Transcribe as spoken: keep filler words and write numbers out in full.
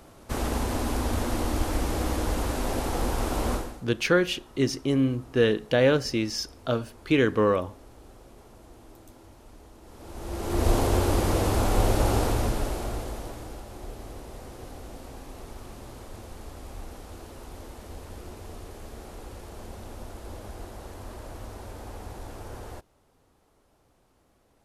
The church is in the Diocese of Peterborough.